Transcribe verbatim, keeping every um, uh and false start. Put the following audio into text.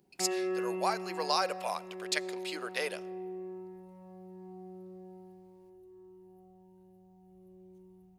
that are widely relied upon to protect computer data.